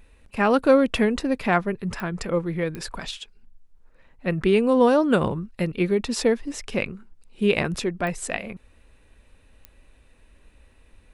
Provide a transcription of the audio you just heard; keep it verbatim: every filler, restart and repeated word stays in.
Calico returned to the cavern in time to overhear this question, and being a loyal gnome and eager to serve his king, he answered by saying,